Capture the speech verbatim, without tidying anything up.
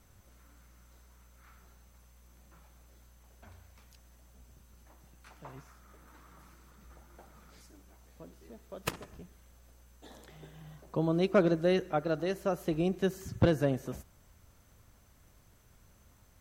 Pode ser, pode ser aqui. Comunico, agradeço as seguintes presenças.